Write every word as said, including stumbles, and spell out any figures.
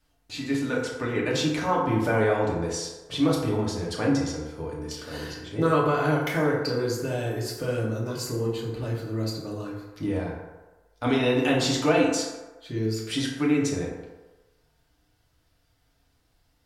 She just looks brilliant, and she can't be very old in this. She must be almost in her twenties, I thought, in this film, isn't she? No, but her character is there, is firm, and that's the one she'll play for the rest of her life. Yeah. I mean, and, and she's great. She is. She's brilliant in it.